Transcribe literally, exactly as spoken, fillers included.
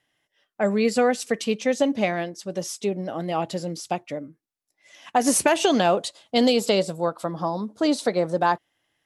a resource for teachers and parents with a student on the autism spectrum. As a special note, in these days of work from home, please forgive the back